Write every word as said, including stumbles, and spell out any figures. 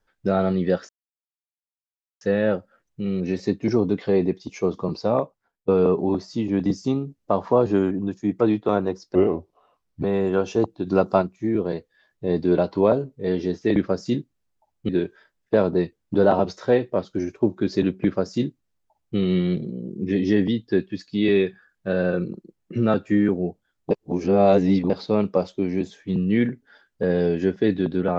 d'un anniversaire. Hmm, J'essaie toujours de créer des petites choses comme ça. Euh, aussi, je dessine. Parfois, je ne suis pas du tout un expert, Oui, mais j'achète de la peinture et, et de la toile et j'essaie le plus facile de faire des, de l'art abstrait parce que je trouve que c'est le plus facile. Hmm, j'ai- J'évite tout ce qui est euh, nature ou, ou j'invite personne parce que je suis nul. Euh, je fais de, de l'art